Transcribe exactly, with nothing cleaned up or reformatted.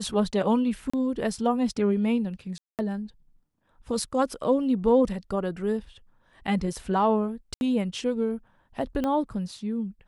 This was their only food as long as they remained on King's Island, for Scott's only boat had got adrift, and his flour, tea, and sugar had been all consumed.